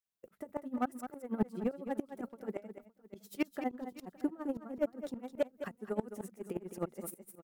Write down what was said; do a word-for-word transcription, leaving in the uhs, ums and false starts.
再びマスクでの需要ができたことで、いっしゅうかんにひゃくまいまでと決めて活動を続けているそうです。